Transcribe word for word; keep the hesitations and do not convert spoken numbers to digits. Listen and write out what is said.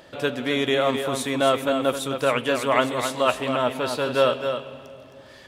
تدبير أنفسنا، فالنفس تعجز عن إصلاح ما فسدا،